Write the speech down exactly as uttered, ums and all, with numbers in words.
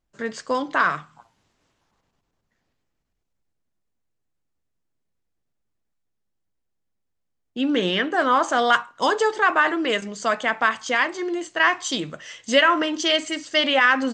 para descontar. Emenda, nossa, lá onde eu trabalho mesmo, só que a parte administrativa. Geralmente esses feriados